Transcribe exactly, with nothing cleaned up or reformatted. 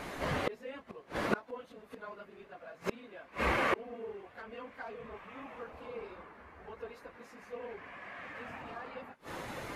Exemplo, na ponte no final da Avenida Brasília, o caminhão caiu no rio porque o motorista precisou desviar e